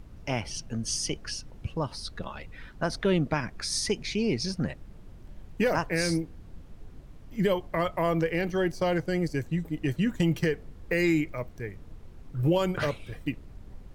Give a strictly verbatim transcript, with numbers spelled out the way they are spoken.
S and six Plus guy. That's going back six years, isn't it? Yeah, That's... and you know, on, on the Android side of things, if you if you can get a update, one update,